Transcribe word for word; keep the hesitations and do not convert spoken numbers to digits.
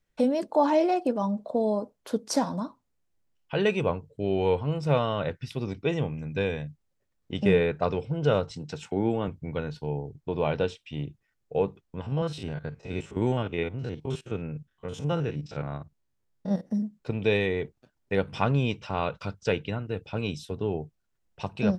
재밌고 할 얘기 많고 좋지 않아? 할 얘기 많고 항상 에피소드도 끊임없는데 응. 이게 나도 혼자 진짜 조용한 공간에서 너도 알다시피 어, 한 번씩 약간 되게 조용하게 혼자 있고 싶은 그런 순간들이 있잖아. 응, 응, 근데 내가 방이 다 각자 있긴 한데 방에 있어도 밖에가 응.